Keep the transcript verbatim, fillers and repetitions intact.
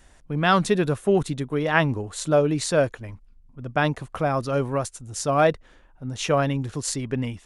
We mounted at a forty degree angle, slowly circling, with a bank of clouds over us to the side and the shining little sea beneath.